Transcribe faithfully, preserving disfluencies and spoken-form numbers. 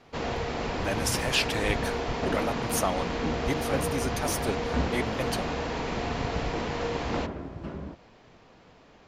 Nenn es Hashtag oder Lattenzaun. Jedenfalls diese Taste neben Enter.